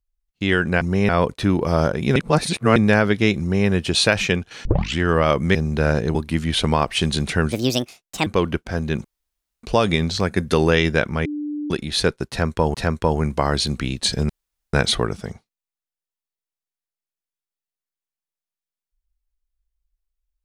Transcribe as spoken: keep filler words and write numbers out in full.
here now, now to uh, you know, let's just navigate and manage a session. Your uh, and uh, it will give you some options in terms of using tempo-dependent plugins, like a delay that might let you set the tempo, tempo in bars and beats, and that sort of thing.